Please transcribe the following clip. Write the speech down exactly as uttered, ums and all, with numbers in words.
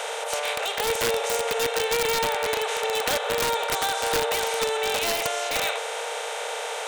Не казнить, не проверяя, ни в одном глазу безумия семь.